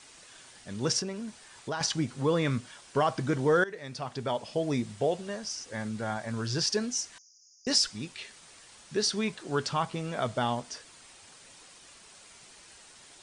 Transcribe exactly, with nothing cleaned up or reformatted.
and listening. Last week, William brought the good word and talked about holy boldness and uh, and resistance. This week, this week we're talking about